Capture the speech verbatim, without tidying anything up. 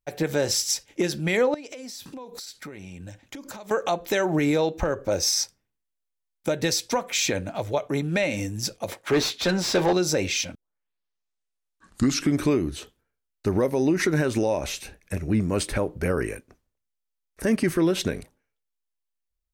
activists is merely a smokescreen to cover up their real purpose, the destruction of what remains of Christian civilization. This concludes, The Revolution Has Lost, and We Must Help Bury It. Thank you for listening.